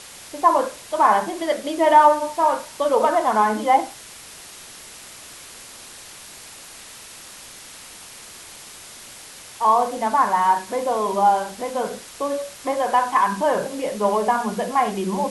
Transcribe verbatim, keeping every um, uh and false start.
Thế xong rồi tôi bảo là thế bây giờ đi chơi đâu, xong rồi tôi đố bạn biết nào nói gì đấy. Ờ thì nó bảo là bây giờ ờ, bây giờ tôi bây giờ tao chán chơi ở cung điện rồi, tao muốn dẫn mày đến một